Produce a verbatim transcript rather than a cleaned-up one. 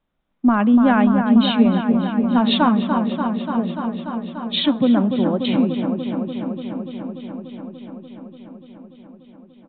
玛利亚已经选择那上好的是不能夺去的。